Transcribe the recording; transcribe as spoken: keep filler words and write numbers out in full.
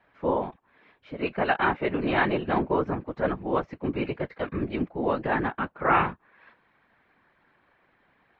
nne. Shirika la Afya Duniani linaongoza mkutano huo wa siku mbili katika mji mkuu wa Ghana, Accra.